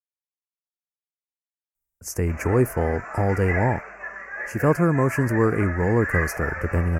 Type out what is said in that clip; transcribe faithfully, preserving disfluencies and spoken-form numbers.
stay joyful all day long. She felt her emotions were a roller coaster depending